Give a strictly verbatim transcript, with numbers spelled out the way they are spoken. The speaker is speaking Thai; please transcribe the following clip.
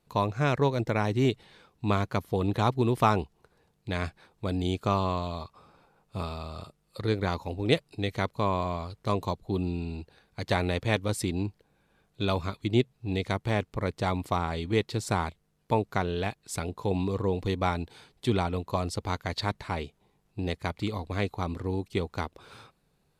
ของห้าโรคอันตรายที่มากับฝนครับคุณผู้ฟังนะวันนี้ก็เอ่อเรื่องราวของพวกนี้นะครับก็ต้องขอบคุณอาจารย์นายแพทย์วสินทร์เลาหะวินิจนะครับแพทย์ประจำฝ่ายเวชศาสตร์ป้องกันและสังคมโรงพยาบาลจุฬาลงกรณ์สภากาชาดไทยนะครับที่ออกมาให้ความรู้เกี่ยวกับ